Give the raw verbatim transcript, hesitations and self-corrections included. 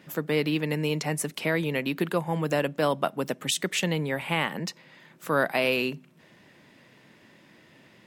Forbid, even in the intensive care unit, you could go home without a bill, but with a prescription in your hand for a